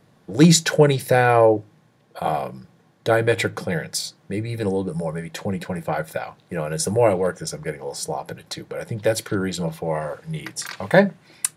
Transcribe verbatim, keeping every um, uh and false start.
at least twenty thou um, diametric clearance, maybe even a little bit more, maybe twenty, twenty-five thou. You know, and as the more I work this, I'm getting a little slop in it too. But I think that's pretty reasonable for our needs. Okay.